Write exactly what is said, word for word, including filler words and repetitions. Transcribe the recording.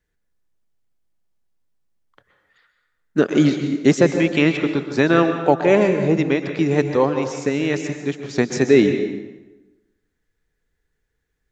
Não, e esse sete mil e quinhentos que eu estou dizendo é um, qualquer rendimento que retorne cem a cento e dois por cento de C D I.